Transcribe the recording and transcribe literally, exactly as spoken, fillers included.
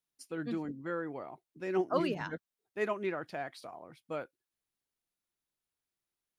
They're mm-hmm. doing very well. They don't. Oh need, yeah. They don't need our tax dollars, but